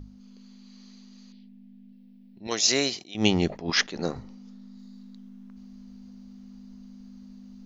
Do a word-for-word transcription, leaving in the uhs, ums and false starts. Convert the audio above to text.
музей имени пушкина.